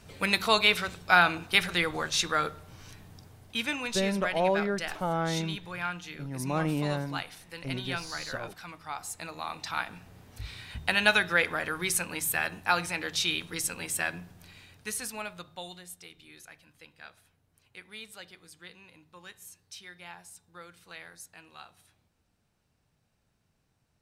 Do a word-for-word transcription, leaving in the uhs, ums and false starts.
When Nicole gave her um, gave her the award, she wrote, "Even when she is writing about death, Shini Boyanju is more full of life than any young writer I've come across in a long time." And another great writer recently said, Alexander Chee recently said, "This is one of the boldest debuts I can think of. It reads like it was written in bullets, tear gas, road flares, and love."